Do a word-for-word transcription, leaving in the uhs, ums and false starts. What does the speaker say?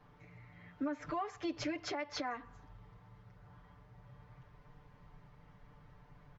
Московский чу-ча-ча.